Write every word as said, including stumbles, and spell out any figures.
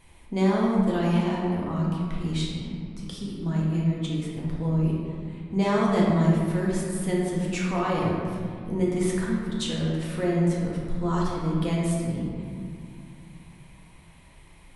Now that I have no occupation to keep my energies employed, now that my first sense of triumph in the discomfiture of friends who have plotted against me